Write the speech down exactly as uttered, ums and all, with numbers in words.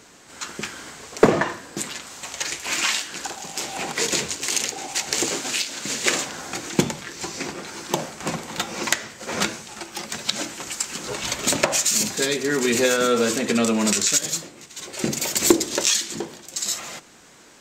Okay, here we have, I think, another one of the same.